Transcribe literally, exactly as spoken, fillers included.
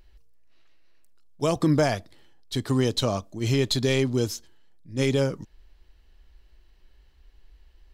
Welcome back to Career Talk. We're here today with Nada